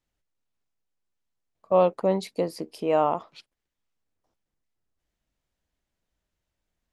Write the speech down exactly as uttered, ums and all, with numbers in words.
Korkunç gözüküyor.